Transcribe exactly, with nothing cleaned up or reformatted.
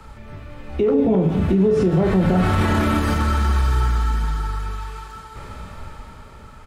Eu conto e você vai contar?